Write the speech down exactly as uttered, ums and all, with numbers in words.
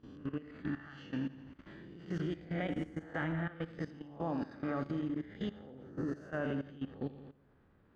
with compassion, because we create this dynamic that we want. We are dealing with people who are serving people.